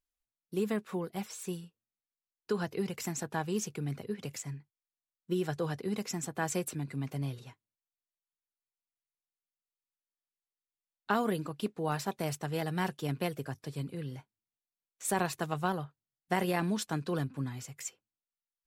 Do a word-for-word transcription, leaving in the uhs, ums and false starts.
Liverpool F C tuhatyhdeksänsataaviisikymmentäyhdeksän - tuhatyhdeksänsataaseitsemänkymmentäneljä. Aurinko kipuaa sateesta vielä märkien peltikattojen ylle. Sarastava valo värjää mustan tulenpunaiseksi.